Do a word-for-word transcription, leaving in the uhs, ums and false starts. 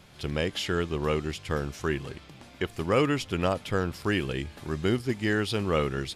to make sure the rotors turn freely. If the rotors do not turn freely, remove the gears and rotors